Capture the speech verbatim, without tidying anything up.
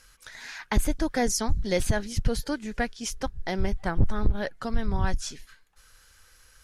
À cette occasion, les services postaux du Pakistan émettent un timbre commémoratif.